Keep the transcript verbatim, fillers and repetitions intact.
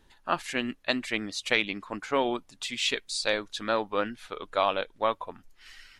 After entering Australian control, the two ships sailed to Melbourne for a gala welcome.